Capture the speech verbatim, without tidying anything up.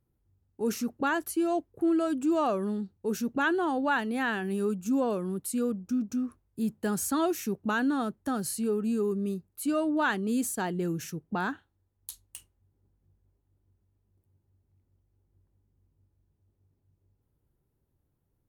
Òṣùpá tí ó kún lójú ọ̀run. Òṣùpá náà wà ní àárín ojú ọ̀run tí ó dúdú. Ìtànṣán òṣùpá náà tàn sí orí omi tí ó wà ní ìsàlẹ̀ òṣùpá.